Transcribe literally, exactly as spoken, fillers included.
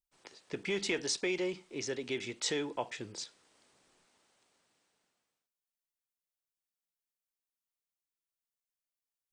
The beauty of the Speedy is that it gives you two options.